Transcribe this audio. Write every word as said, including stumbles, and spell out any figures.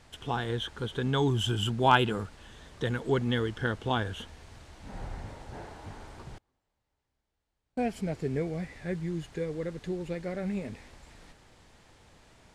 pliers because the nose is wider than an ordinary pair of pliers. That's nothing new. I, I've used uh, whatever tools I got on hand.